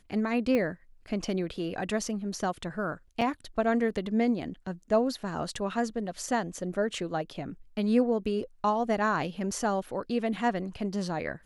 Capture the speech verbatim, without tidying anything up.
And my dear," continued he, addressing himself to her, "act but under the dominion of those vows to a husband of sense and virtue like him, and you will be all that I, himself, or even heaven can desire."